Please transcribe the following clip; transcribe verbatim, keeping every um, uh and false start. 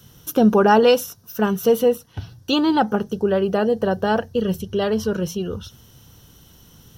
Los temporales franceses tienen la particularidad de tratar y reciclar esos residuos.